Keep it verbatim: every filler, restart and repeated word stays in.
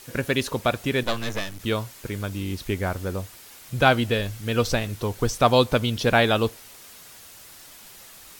Preferisco partire da un esempio prima di spiegarvelo. Davide, me lo sento, questa volta vincerai la lotta.